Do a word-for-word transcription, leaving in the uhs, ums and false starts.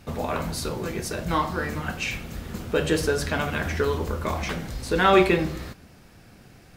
The bottom, so like I said, not very much, but just as kind of an extra little precaution. So now we can